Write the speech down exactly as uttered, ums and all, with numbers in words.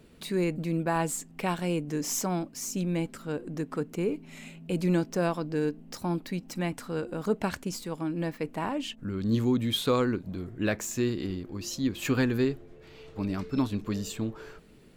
Tu es d'une base carrée de cent six mètres de côté et d'une hauteur de trente-huit mètres repartie sur neuf étages. Le niveau du sol de l'accès est aussi surélevé. On est un peu dans une position